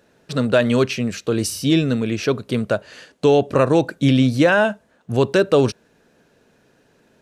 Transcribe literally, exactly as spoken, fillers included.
да, не очень, что ли, сильным или еще каким-то, то пророк Илия, вот это уже